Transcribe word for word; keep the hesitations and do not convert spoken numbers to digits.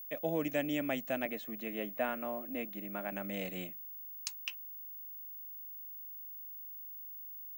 ũhũrithanie maita na gĩcunjĩ gĩa ithano nĩ ngiri magana merĩ